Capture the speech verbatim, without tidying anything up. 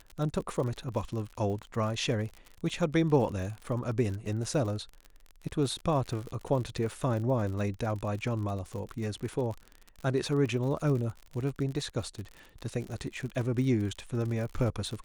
and took from it a bottle of old dry sherry, which had been brought there from a bin in the cellars. It was part of a quantity of fine wine laid down by John Mallathorpe years before, and its original owner would have been disgusted to think that it should ever be used for the mere purpose of